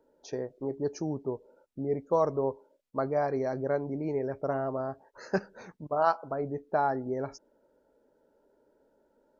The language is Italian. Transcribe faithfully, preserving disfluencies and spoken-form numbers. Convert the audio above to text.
cioè, mi è piaciuto, mi ricordo magari a grandi linee la trama, ma, ma i dettagli e la